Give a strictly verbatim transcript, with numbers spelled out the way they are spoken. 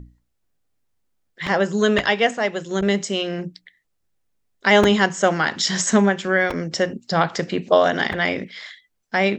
I was limit. I guess I was limiting. I only had so much, so much room to talk to people, and I, and I, I